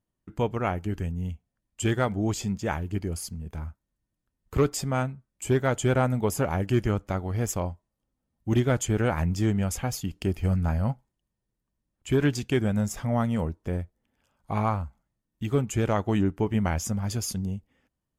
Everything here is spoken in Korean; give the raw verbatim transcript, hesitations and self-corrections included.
율법을 알게 되니 죄가 무엇인지 알게 되었습니다. 그렇지만 죄가 죄라는 것을 알게 되었다고 해서 우리가 죄를 안 지으며 살 수 있게 되었나요? 죄를 짓게 되는 상황이 올 때, 아, 이건 죄라고 율법이 말씀하셨으니